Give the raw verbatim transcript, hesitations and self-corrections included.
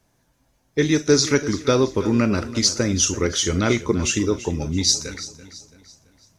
Elliot es reclutado por un anarquista insurreccional conocido como míster